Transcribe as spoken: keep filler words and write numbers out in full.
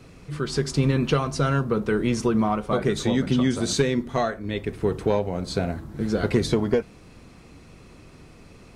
for sixteen inch on center, but they're easily modified. Okay, so you can use the same part and make it for twelve on center. Exactly. Okay, so we got